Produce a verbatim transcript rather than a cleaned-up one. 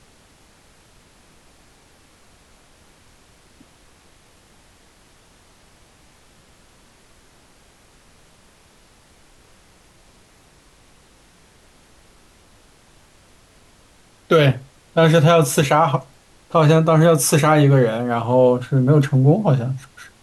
对，当时他要刺杀，好，他好像当时要刺杀一个人，然后是没有成功，好像是不是？